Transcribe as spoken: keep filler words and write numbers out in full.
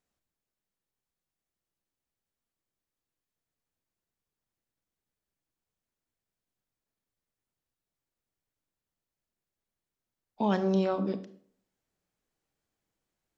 어, 아니요. 왜-